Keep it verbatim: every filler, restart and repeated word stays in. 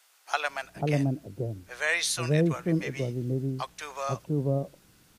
Parliament again. Parliament again. Very soon, Very it, will soon be maybe it will be maybe October, October